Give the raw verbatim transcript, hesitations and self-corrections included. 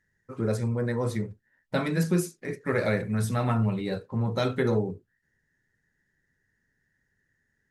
hubiera sido un buen negocio. También después exploré, a ver, no es una manualidad como tal, pero